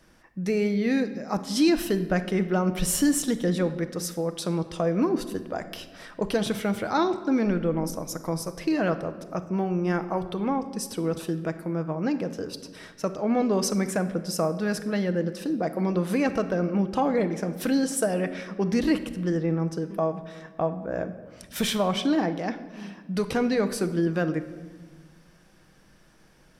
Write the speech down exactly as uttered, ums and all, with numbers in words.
Det är ju, att ge feedback är ibland precis lika jobbigt och svårt som att ta emot feedback. Och kanske framförallt när vi nu då någonstans har konstaterat att, att många automatiskt tror att feedback kommer vara negativt. Så att om man då, som exemplet du sa, du jag skulle ge dig lite feedback. Om man då vet att en mottagare liksom fryser och direkt blir i någon typ av, av eh, försvarsläge. Då kan det ju också bli väldigt